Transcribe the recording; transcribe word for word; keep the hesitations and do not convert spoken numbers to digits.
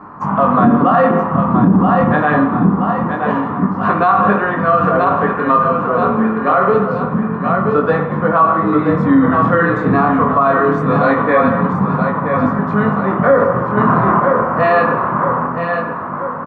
of my life, of my life, and I'm, life, and I'm, I'm not littering those, I will pick them up and throw them in the garbage. garbage. So thank you for helping me to return to natural fibers so that I can, so that I can just return to the earth, return to the earth, and, and